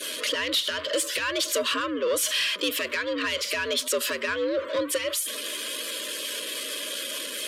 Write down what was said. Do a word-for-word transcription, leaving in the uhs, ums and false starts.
Kleinstadt ist gar nicht so harmlos, die Vergangenheit gar nicht so vergangen und selbst